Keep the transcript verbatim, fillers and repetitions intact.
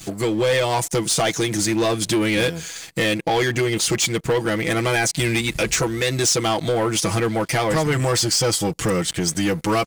will go way off the cycling because he loves doing it, yeah. and all you're doing is switching the programming, and I'm not asking him to eat a tremendous amount more, just one hundred more calories. Probably a more successful approach because the abrupt